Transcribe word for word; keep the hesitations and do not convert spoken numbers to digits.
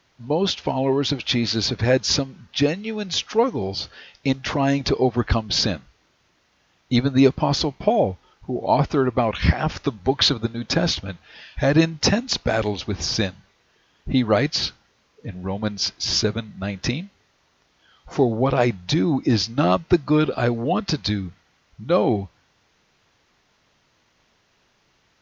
Most followers of Jesus have had some genuine struggles in trying to overcome sin. Even the Apostle Paul, who authored about half the books of the New Testament, had intense battles with sin. He writes in Romans seven nineteen, "For what I do is not the good I want to do. No,